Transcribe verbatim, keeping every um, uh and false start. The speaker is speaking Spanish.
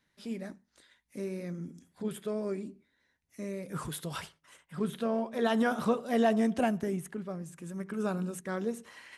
gira. eh, justo hoy, eh, justo hoy, justo el año, ju- el año entrante, discúlpame, es que se me cruzaron los cables.